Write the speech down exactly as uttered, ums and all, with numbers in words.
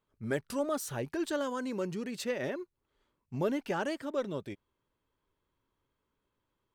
મેટ્રોમાં cycle ચલાવવાની મંજૂરી છે એમ? મને ક્યારેય ખબર નહોતી.